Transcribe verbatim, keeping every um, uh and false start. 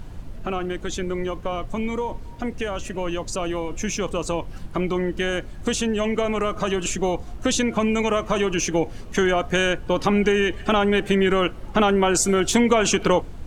하나님의 크신 능력과 권능으로 함께 하시고 역사하여 주시옵소서. 감독님께 크신 영감을 허락하여 주시고 크신 권능을 허락하여 주시고 교회 앞에 또 담대히 하나님의 비밀을, 하나님 말씀을 증거할 수 있도록